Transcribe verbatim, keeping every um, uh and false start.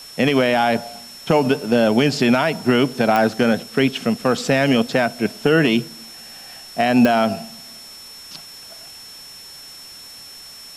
Anyway, I told the, the Wednesday night group that I was going to preach from First Samuel chapter thirty. And uh,